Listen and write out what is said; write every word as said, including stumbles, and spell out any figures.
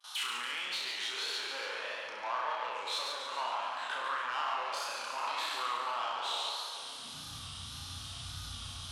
remains exist today, the marble of the Southern Clyde, covering not less than twenty square miles.